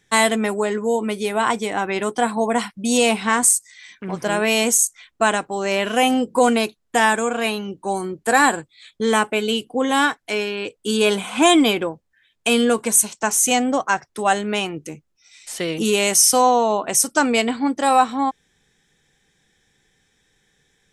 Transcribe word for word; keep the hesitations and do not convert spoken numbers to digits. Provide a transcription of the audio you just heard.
me vuelvo, me lleva a, lle- a ver otras obras viejas otra Ujú. vez para poder reconectar o reencontrar la película eh, y el género en lo que se está haciendo actualmente. Sí, Y eso, eso también es un trabajo